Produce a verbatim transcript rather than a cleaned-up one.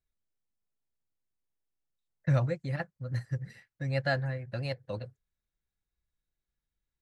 Tôi không biết gì hết. Tôi nghe tên thôi, tôi nghe tụi